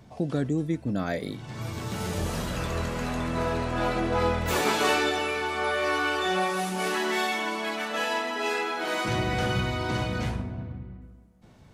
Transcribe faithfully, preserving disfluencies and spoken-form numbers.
හුගඩු විකුණයි.